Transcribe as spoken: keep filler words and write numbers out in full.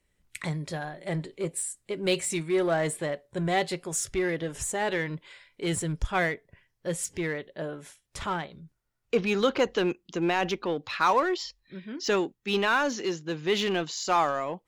And uh, and it's it makes you realize that the magical spirit of Saturn is in part a spirit of time. If you look at the the magical powers, mm-hmm. so Binaz is the vision of sorrow,